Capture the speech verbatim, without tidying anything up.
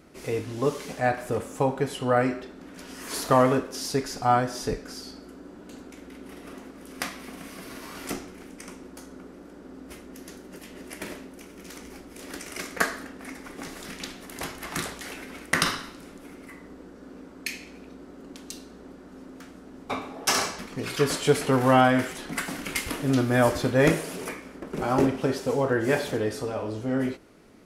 A look at the Focusrite Scarlett six i six. Okay, this just arrived in the mail today. I only placed the order yesterday, so that was very